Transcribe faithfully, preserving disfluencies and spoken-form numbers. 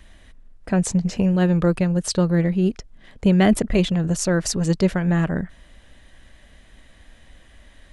Konstantin Levin broke in with still greater heat. The emancipation of the serfs was a different matter.